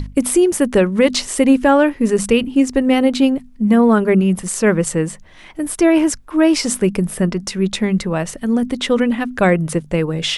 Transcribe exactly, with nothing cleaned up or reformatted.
It seems that the rich city feller whose estate he's been managing no longer needs his services, and Sterry has graciously consented to return to us and let the children have gardens if they wish.